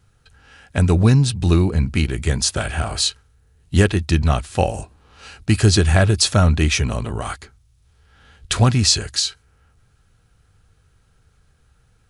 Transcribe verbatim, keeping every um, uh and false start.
And the winds blew and beat against that house, yet it did not fall, because it had its foundation on the rock. twenty-six.